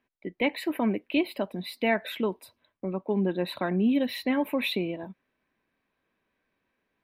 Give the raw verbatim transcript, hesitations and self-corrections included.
De deksel van de kist had een sterk slot, maar we konden de scharnieren snel forceren.